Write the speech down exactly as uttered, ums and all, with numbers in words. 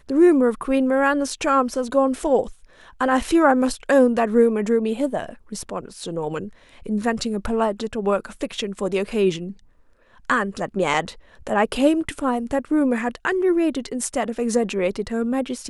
The rumour of Queen Miranda's charms has gone forth, and I fear I must own that rumour drew me hither," responded Sir Norman, inventing a polite little work of fiction for the occasion. "And let me add that I came to find that rumour had underrated instead of exaggerated Her Majesty's